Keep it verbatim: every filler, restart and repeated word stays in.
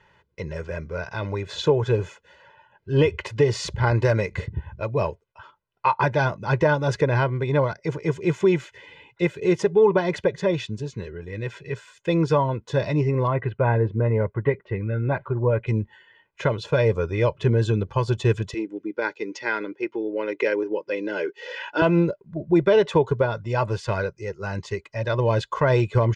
in November, and we've sort of licked this pandemic. Uh, well, I, I doubt I doubt that's going to happen. But you know what? If if if we've if it's all about expectations, isn't it, really? And if if things aren't uh, anything like as bad as many are predicting, then that could work in Trump's favor. The optimism, the positivity will be back in town, and people will want to go with what they know. Um, we better talk about the other side of the Atlantic, and otherwise Craig, who I'm